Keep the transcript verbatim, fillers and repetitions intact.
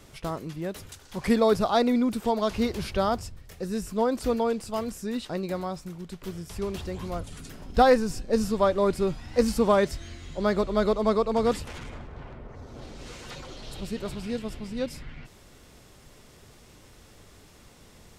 starten wird. Okay, Leute, eine Minute vorm Raketenstart. Es ist neunzehn Uhr neunundzwanzig. Einigermaßen gute Position. Ich denke mal... Da ist es. Es ist soweit, Leute. Es ist soweit. Oh mein Gott, oh mein Gott, oh mein Gott, oh mein Gott. Was passiert, was passiert, was passiert?